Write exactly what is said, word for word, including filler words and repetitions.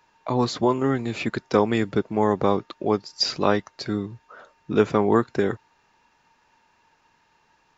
I was wondering if you could tell me a bit more about what it's like to live and work there.